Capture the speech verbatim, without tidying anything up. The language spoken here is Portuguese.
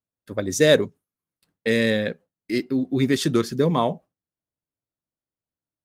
vale zero, é, o, o investidor se deu mal,